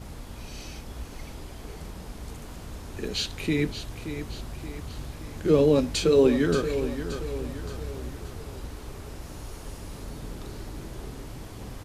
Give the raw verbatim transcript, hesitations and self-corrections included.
Just keep, keep, keep, go until you're, until you're